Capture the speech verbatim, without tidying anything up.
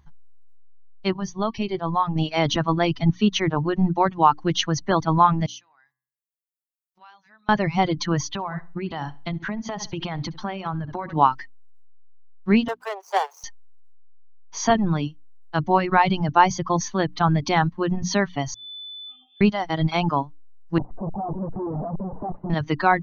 It was located along the edge of a lake and featured a wooden boardwalk which was built along the shore. While her mother headed to a store, Rita and Princess began to play on the boardwalk. Rita Princess. Suddenly, a boy riding a bicycle slipped on the damp wooden surface. Rita at an angle, with the of the guard